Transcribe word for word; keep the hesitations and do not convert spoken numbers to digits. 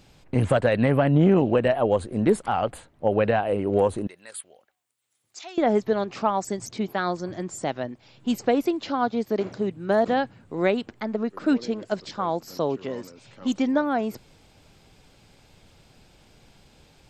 In fact, I never knew whether I was in this art or whether I was in the next world. Taylor has been on trial since two thousand seven. He's facing charges that include murder, rape, and the recruiting of child soldiers. He denies